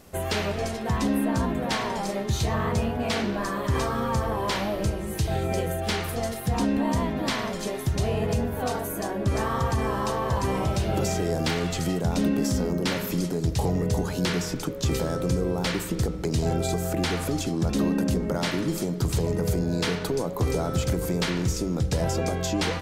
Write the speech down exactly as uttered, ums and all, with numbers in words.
The lights are bright and shining in my eyes. This keeps us up at night, just waiting for sunrise. Passei a noite virado pensando na vida, em como é corrida. Se tu tiver do meu lado fica bem menos sofrida. Ventilador tá quebrado e o vento vem da avenida. Tô acordado escrevendo em cima dessa batida.